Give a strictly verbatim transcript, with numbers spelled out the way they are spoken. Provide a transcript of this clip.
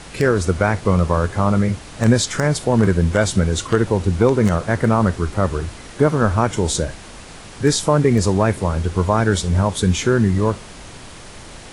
Care is the backbone of our economy, and this transformative investment is critical to building our economic recovery, Governor Hochul said. This funding is a lifeline to providers and helps ensure New York